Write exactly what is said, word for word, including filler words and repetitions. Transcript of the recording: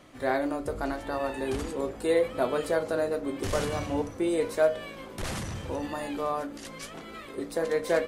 Dragon అయితే connect అవ్వట్లేదు. Okay double షాట్తో అయితే గుర్తుపడదాం. OP head shot. Oh my God head shot head shot